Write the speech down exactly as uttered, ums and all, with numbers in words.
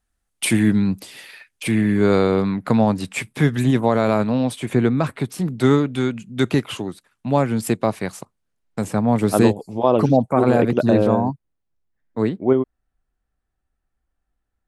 Tu, tu, euh, comment on dit, tu publies, voilà, l'annonce, tu fais le marketing de, de, de quelque chose. Moi, je ne sais pas faire ça. Sincèrement, je sais Alors voilà, juste comment pour parler avec écla- les euh, gens. Oui. oui, oui,